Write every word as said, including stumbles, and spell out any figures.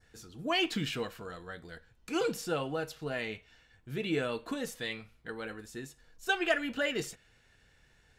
This is way too short for a regular Gunso Let's Play video quiz thing, or whatever this is. So we gotta replay this.